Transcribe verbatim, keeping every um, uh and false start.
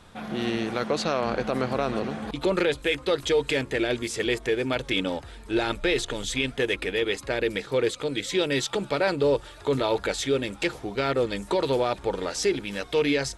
y la cosa está mejorando, ¿no? Y con respecto al choque ante el albiceleste de Martino, la AMPE es consciente de que debe estar en mejores condiciones comparando con la ocasión en que jugaron en Córdoba por las eliminatorias